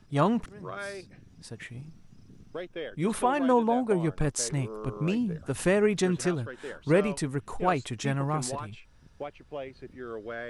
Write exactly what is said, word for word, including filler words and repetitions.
Young prince, right. said she, right there. you find no longer your pet okay, snake, but right me, there. the fairy gentilla, right ready so, to requite yes, your generosity. Watch, watch your place if you're away.